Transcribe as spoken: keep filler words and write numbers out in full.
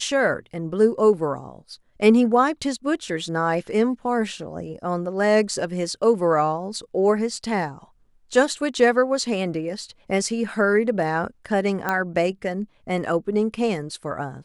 shirt and blue overalls, and he wiped his butcher's knife impartially on the legs of his overalls or his towel, just whichever was handiest, as he hurried about cutting our bacon and opening cans for us.